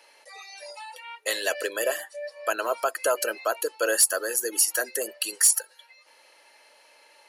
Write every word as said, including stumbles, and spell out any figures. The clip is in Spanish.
En la primera, Panamá pacta otro empate pero esta vez de visitante en Kingston.